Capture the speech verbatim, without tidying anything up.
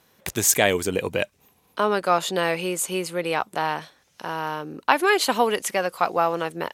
the scales a little bit? Oh my gosh, no, he's he's really up there. Um, I've managed to hold it together quite well when I've met